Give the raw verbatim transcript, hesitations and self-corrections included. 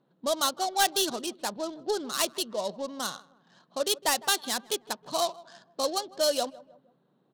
无嘛讲我你互你十分，阮嘛爱得五分嘛，互你台北城得十箍，无阮高雄